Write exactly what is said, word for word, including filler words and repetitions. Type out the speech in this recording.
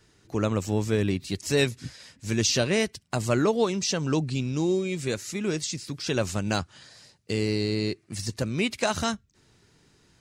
כולם לבוא ולהתייצב ולשרת, אבל לא רואים שם לא גינוי ואפילו איזושהי סוג של הבנה. וזה תמיד ככה?